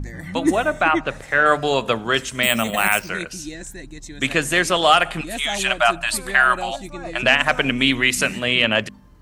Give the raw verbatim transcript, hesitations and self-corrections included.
there. But what about the parable of the rich man and yes, Lazarus? Yes, that gets you. Because there's a lot of confusion yes, about this parable, and that happened to me recently, and I.